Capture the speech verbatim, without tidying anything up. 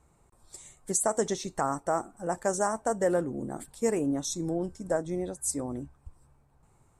È stata già citata la casata della luna, che regna sui monti da generazioni.